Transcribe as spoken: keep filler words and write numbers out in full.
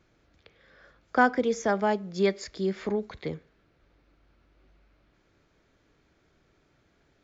как рисовать детские фрукты